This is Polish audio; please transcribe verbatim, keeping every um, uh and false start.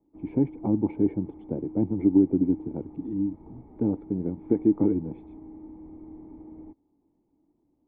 sześć albo sześćdziesiąt cztery. Pamiętam, że były te dwie cyferki i teraz tylko nie wiem w jakiej kolejności.